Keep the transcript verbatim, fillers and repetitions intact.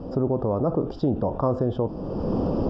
することはなく、きちんと感染症